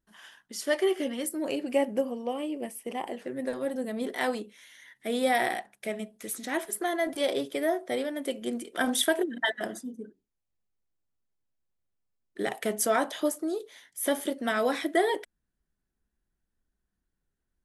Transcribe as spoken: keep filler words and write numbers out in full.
مش فاكرة كان اسمه ايه بجد والله، بس لا الفيلم ده برضه جميل قوي. هي كانت بس مش عارفة اسمها نادية ايه كده تقريبا، نادية الجندي، انا مش فاكرة بتاعتها بس. لا كانت سعاد حسني، سافرت مع واحدة